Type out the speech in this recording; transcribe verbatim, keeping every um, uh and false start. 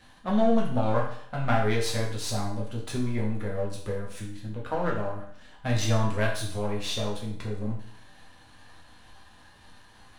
A moment more, and Marius heard the sound of the two young girls' bare feet in the corridor, and Jondrette's voice shouting to them.